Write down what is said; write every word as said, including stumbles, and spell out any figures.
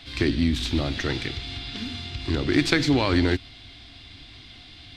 get used to not drinking. You know, but it takes a while, you know.